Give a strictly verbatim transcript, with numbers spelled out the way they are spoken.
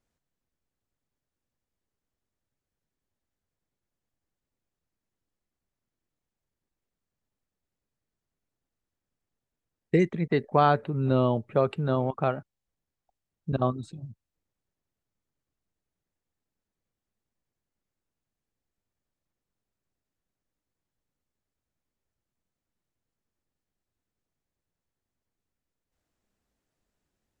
T trinta e quatro, não, pior que não, cara. Não, não sei.